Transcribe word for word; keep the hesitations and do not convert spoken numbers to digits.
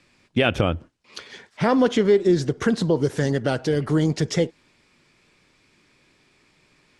Yeah, Todd. How much of it is the principle of the thing about uh, agreeing to take